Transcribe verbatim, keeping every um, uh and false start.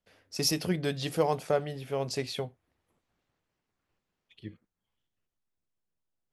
C'est ces trucs de différentes familles, différentes sections. Je kiffe.